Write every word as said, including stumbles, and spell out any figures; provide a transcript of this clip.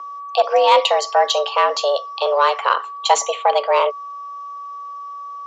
It re-enters Bergen County in Wyckoff just before the Grand